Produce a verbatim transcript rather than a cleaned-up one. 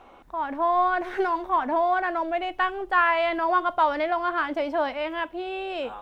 ขอโทษน้องขอโทษนะน้องไม่ได้ตั้งใจน้องวางกระเป๋าไว้ในโรงอาหารเฉยๆเองอะพี่